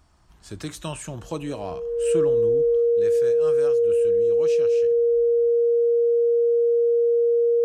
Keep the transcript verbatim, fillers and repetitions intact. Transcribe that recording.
Cette extension produira, selon nous, l'effet inverse de celui recherché.